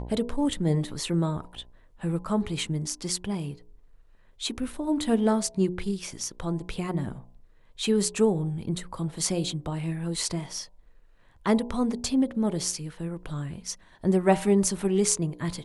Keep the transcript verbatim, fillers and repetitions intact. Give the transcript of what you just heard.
Her deportment was remarked, her accomplishments displayed. She performed her last new pieces upon the piano. She was drawn into conversation by her hostess, and upon the timid modesty of her replies and the reverence of her listening attitude,